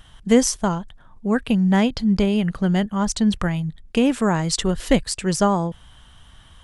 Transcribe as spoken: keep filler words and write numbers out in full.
This thought, working night and day in Clement Austin's brain, gave rise to a fixed resolve.